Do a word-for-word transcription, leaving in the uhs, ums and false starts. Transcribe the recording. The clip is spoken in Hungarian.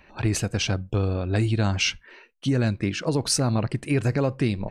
A részletesebb leírás, kijelentés azok számára, akit érdekel a téma.